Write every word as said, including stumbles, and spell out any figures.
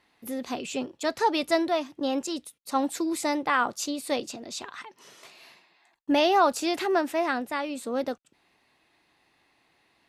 资培训，就特别针对年纪从出生到七岁以前的小孩。没有，其实他们非常在意所谓的